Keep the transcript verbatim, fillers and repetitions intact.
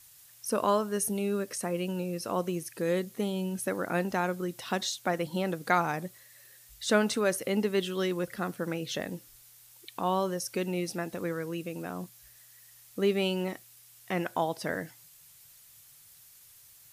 So all of this new exciting news, all these good things that were undoubtedly touched by the hand of God, shown to us individually with confirmation. All this good news meant that we were leaving, though. Leaving an altar.